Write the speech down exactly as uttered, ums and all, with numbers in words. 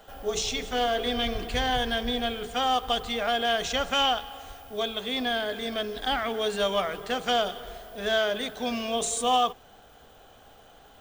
والشفا لمن كان من الفاقة على شفا، والغنى لمن أعوز واعتفى. ذلكم وصاكم